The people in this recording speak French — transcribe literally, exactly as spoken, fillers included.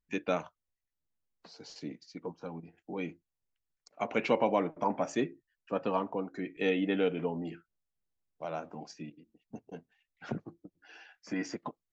C'est tard. C'est comme ça, oui. Oui. Après, tu vas pas voir le temps passer. Tu vas te rendre compte qu'il eh, est l'heure de dormir. Voilà, donc c'est... c'est